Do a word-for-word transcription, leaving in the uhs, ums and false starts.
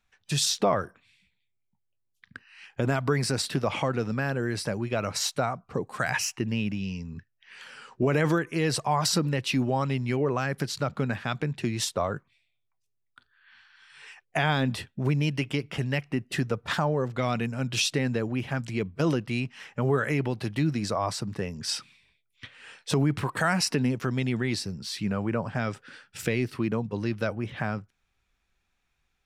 to start. And that brings us to the heart of the matter, is that we got to stop procrastinating. Whatever it is awesome that you want in your life, it's not going to happen till you start. And we need to get connected to the power of God and understand that we have the ability and we're able to do these awesome things. So we procrastinate for many reasons. You know, we don't have faith. We don't believe that we have